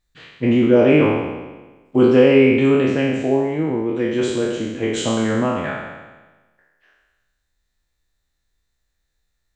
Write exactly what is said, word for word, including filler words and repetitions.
And you got Eagle. Would they do anything for you, or would they just let you take some of your money out?